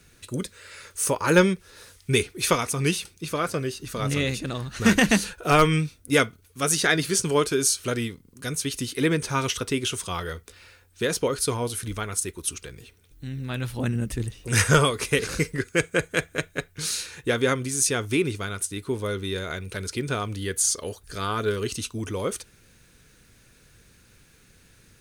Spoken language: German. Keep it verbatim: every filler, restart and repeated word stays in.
gut. Vor allem, nee, ich verrat's noch nicht. Ich verrat's noch nicht. Ich verrat's nee, noch nicht. Genau. ähm, ja, was ich eigentlich wissen wollte, ist, Vladi, ganz wichtig, elementare strategische Frage. Wer ist bei euch zu Hause für die Weihnachtsdeko zuständig? Meine Freunde natürlich. Okay. Ja, wir haben dieses Jahr wenig Weihnachtsdeko, weil wir ein kleines Kind haben, die jetzt auch gerade richtig gut läuft.